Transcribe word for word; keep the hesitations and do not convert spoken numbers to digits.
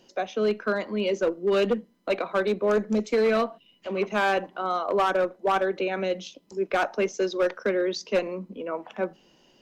especially currently, is a wood, like a hardy board material. And we've had uh, a lot of water damage. We've got places where critters can, you know, have